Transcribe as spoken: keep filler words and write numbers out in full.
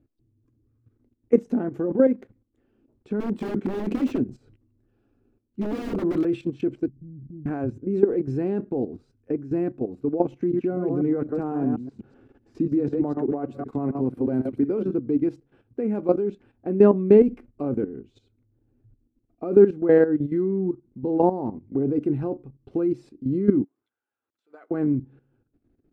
It's time for a break. Turn to communications. You know the relationships that has. These are examples. Examples. The Wall Street Journal, the New York Times, C B S Market Watch, the Chronicle of Philanthropy. Those are the biggest. They have others, and they'll make others. Others where you belong, where they can help place you. So that when